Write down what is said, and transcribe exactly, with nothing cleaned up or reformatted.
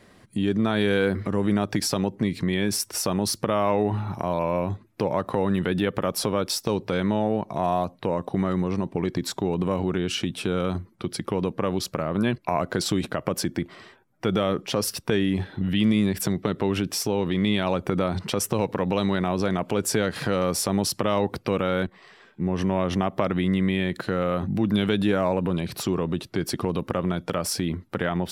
Jedna je rovina tých samotných miest, samospráv a to, ako oni vedia pracovať s tou témou a to, akú majú možno politickú odvahu riešiť tú cyklodopravu správne a aké sú ich kapacity. Teda časť tej viny, nechcem úplne použiť slovo viny, ale teda časť toho problému je naozaj na pleciach samospráv, ktoré možno až na pár výnimiek buď nevedia, alebo nechcú robiť tie cyklodopravné trasy priamo v